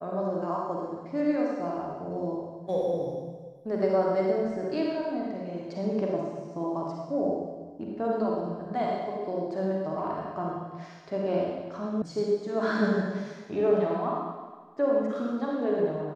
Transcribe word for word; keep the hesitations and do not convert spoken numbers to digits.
얼마 전에 나왔거든. 퓨리오사라고. 어, 어. 근데 내가 매드맥스 일 편을 되게 재밌게 봤어가지고 이 편도 봤는데 그것도 재밌더라. 약간 되게 강질주하는 이런 영화? 좀 긴장되는 영화.